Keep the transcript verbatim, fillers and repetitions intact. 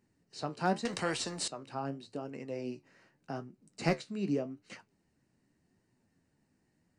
sometimes in person, sometimes done in a um, text medium.